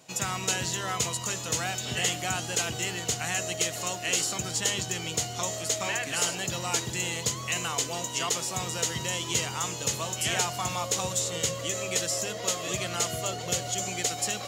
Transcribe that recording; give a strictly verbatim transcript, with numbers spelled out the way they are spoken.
Time last year I almost quit the rap. Thank God that I didn't. I had to get focused. Hey, something changed in me. Hocus pocus. Now a nigga locked in, and I won't. Dropping songs every day, yeah, I'm devoted. Yeah, I'll find my potion. You can get a sip of it. We cannot fuck, but you can get the tip.